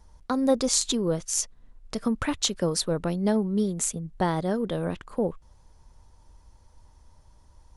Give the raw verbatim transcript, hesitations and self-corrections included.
Under the Stuarts, the Comprachicos were by no means in bad odor at court.